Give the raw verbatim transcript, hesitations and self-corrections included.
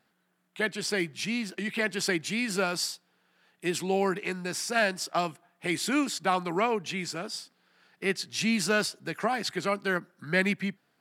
You can't just say Jesus, you can't just say Jesus is Lord in the sense of Jesus down the road, Jesus. It's Jesus the Christ, because aren't there many people?